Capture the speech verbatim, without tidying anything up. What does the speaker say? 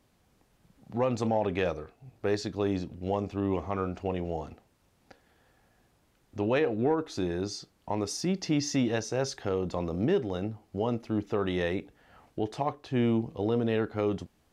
runs them all together, basically one through one hundred twenty-one. The way it works is, on the C T C S S codes on the Midland, one through thirty-eight, we'll talk to eliminator codes